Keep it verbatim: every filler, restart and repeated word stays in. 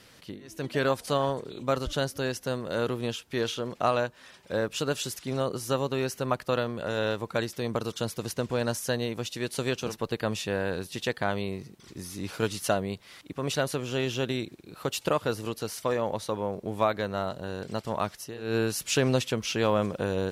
Jestem kierowcą, bardzo często jestem również pieszym, ale przede wszystkim no, z zawodu jestem aktorem, wokalistą i bardzo często występuję na scenie i właściwie co wieczór spotykam się z dzieciakami, z ich rodzicami i pomyślałem sobie, że jeżeli choć trochę zwrócę swoją osobą uwagę na, na tą akcję, z przyjemnością przyjąłem